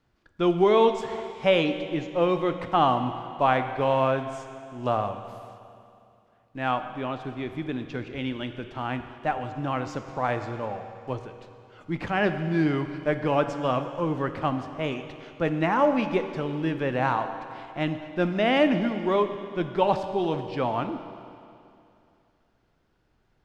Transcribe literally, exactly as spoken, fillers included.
The world's hate is overcome by God's love. Now, to be honest with you, if you've been in church any length of time, that was not a surprise at all, was it? We kind of knew that God's love overcomes hate, but now we get to live it out. And the man who wrote the Gospel of John